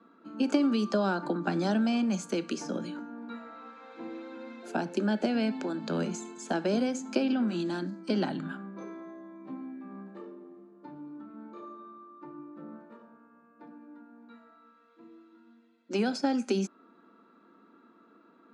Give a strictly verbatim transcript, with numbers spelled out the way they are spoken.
y te invito a acompañarme en este episodio. Fátima T V punto es, saberes que iluminan el alma. Dios Altísimo,